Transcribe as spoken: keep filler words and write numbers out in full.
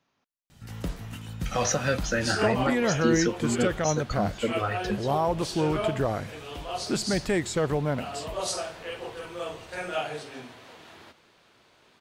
Außerhalb seiner Heimat Don't be in a hurry to stick on the patch. Allow the fluid to dry. This may take several minutes.